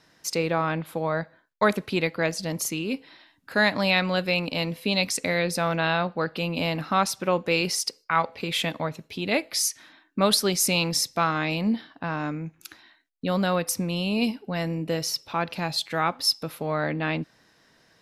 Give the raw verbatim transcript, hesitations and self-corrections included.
stayed on for orthopedic residency. Currently, I'm living in Phoenix, Arizona, working in hospital-based outpatient orthopedics, mostly seeing spine. Um, you'll know it's me when this podcast drops before nine